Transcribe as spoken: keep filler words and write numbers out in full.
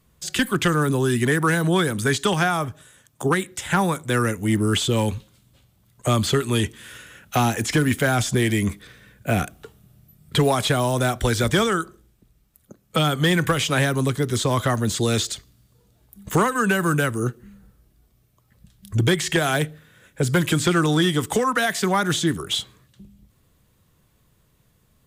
kick returner in the league, and Abraham Williams. They still have great talent there at Weber, so um, certainly uh, it's going to be fascinating uh, to watch how all that plays out. The other uh, main impression I had when looking at this all-conference list, forever and ever and ever, the Big Sky has been considered a league of quarterbacks and wide receivers.